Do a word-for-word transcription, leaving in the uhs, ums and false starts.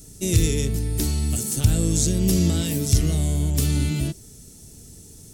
a thousand miles long.